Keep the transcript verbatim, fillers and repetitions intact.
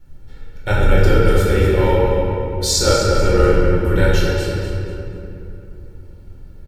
And then I don't know if they are certain of their own credentials.